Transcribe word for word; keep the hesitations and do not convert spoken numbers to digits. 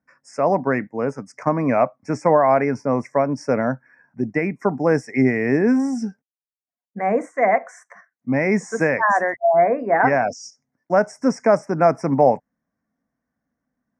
celebrate Bliss. It's coming up. Just so our audience knows, front and center. The date for Bliss is May sixth. May sixth. Saturday, yeah. Yes. Let's discuss the nuts and bolts.